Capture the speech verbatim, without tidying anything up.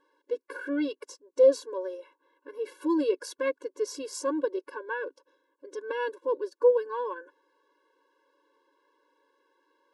They creaked dismally, and he fully expected to see somebody come out and demand what was going on.